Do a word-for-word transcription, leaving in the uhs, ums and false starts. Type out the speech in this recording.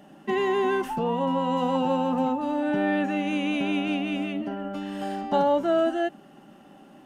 For thee, although the